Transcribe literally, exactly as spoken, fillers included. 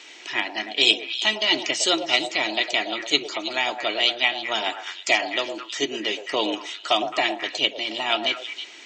ผ่านั่นเองทางด้านกระทรวงแผนการและการลงทุนของลาวก็รายงานว่าการลงทุนโดยตรงของต่างประเทศในลาวใน